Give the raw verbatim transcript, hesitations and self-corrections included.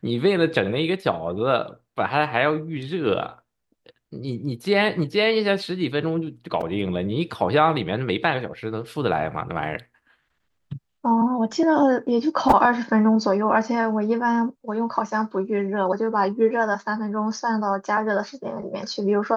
你为了整那一个饺子，把它还要预热，你你煎你煎一下十几分钟就就搞定了，你烤箱里面没半个小时能出得来吗？那玩意儿。哦，我记得也就烤二十分钟左右，而且我一般我用烤箱不预热，我就把预热的三分钟算到加热的时间里面去。比如说